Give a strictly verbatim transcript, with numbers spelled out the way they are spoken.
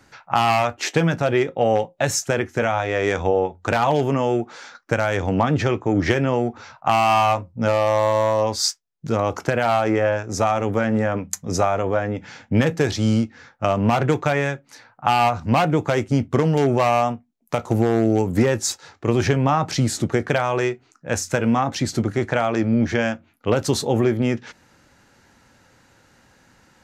A čteme tady o Ester, která je jeho královnou, která je jeho manželkou, ženou a uh, která je zároveň, zároveň neteří Mardokaje. A Mardokaj k ní promlouvá takovou věc, protože má přístup ke králi, Ester má přístup ke králi, může lecos ovlivnit.